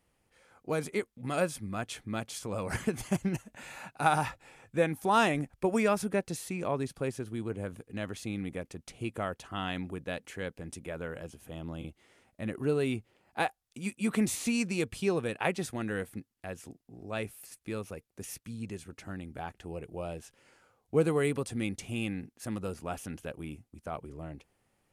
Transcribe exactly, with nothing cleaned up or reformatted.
was it was much, much slower than uh, than flying. But we also got to see all these places we would have never seen. We got to take our time with that trip and together as a family. And it really, uh, you, you can see the appeal of it. I just wonder if as life feels like the speed is returning back to what it was, whether we're able to maintain some of those lessons that we, we thought we learned.